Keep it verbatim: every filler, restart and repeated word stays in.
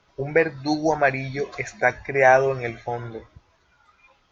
Un verdugo amarillo está creado en el fondo.